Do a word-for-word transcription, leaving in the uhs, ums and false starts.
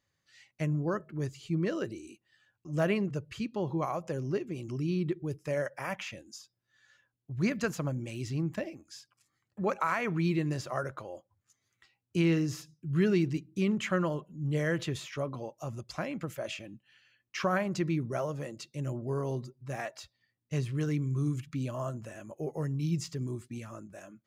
and worked with humility, letting the people who are out there living lead with their actions, we have done some amazing things. What I read in this article is really the internal narrative struggle of the planning profession trying to be relevant in a world that has really moved beyond them or, or needs to move beyond them.